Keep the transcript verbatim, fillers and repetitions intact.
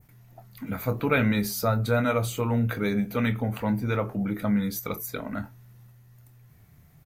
La fattura emessa genera solo un credito nei confronti della pubblica amministrazione.